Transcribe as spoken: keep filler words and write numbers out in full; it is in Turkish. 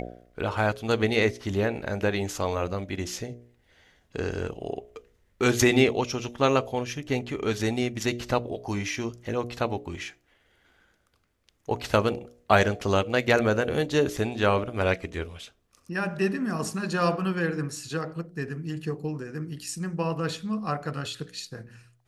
böyle hayatımda beni etkileyen ender insanlardan birisi. Ee, o özeni, o çocuklarla konuşurken ki özeni, bize kitap okuyuşu, hele o kitap okuyuşu. O kitabın ayrıntılarına gelmeden önce senin cevabını merak ediyorum hocam. Ya dedim ya, aslında cevabını verdim. Sıcaklık dedim, ilkokul dedim. İkisinin bağdaşımı arkadaşlık işte.